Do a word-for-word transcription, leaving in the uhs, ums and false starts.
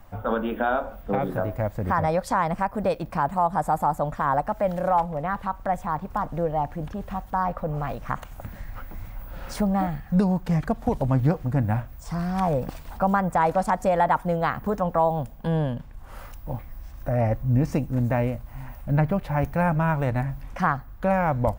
สวัสดีครับครับสวัสดีครับค่ะนายกชายนะคะคุณเดชอิทขาทองค่ะสสสงขลาแล้วก็เป็นรองหัวหน้าพรรคประชาธิปัตย์ดูแลพื้นที่ภาคใต้คนใหม่ค่ะช่วงหน้าดูแกก็พูดออกมาเยอะเหมือนกันนะใช่ก็มั่นใจก็ชัดเจนระดับหนึ่งอ่ะพูดตรงๆอืมแต่เหนือสิ่งอื่นใดนายกชายกล้ามากเลยนะค่ะกล้าบอก